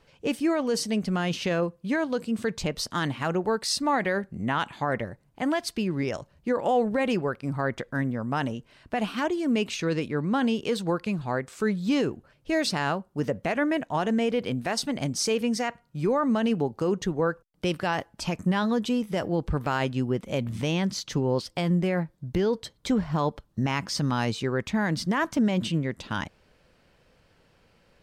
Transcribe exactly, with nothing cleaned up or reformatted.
If you're listening to my show, you're looking for tips on how to work smarter, not harder. And let's be real, you're already working hard to earn your money, but how do you make sure that your money is working hard for you? Here's how. With a Betterment automated investment and savings app, your money will go to work. They've got technology that will provide you with advanced tools, and they're built to help maximize your returns, not to mention your time.